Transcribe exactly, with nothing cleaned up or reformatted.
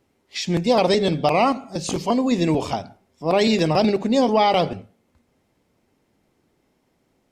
Kecmen-d yiɣerdayen n berra ad ssufɣen wid n uxxam, teḍra yid-neɣ am nekkni d Waɛraben.